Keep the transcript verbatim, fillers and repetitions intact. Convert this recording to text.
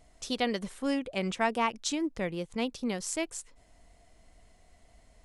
Teed under the Food and Drug Act, June thirtieth, nineteen oh six.